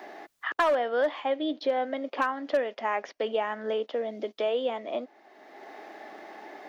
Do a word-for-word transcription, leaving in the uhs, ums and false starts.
However, heavy German counterattacks began later in the day and in